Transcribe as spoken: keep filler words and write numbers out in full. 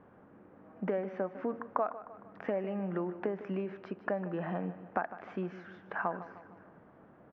There is a food court selling Lotus Leaf Chicken behind Patsy's house.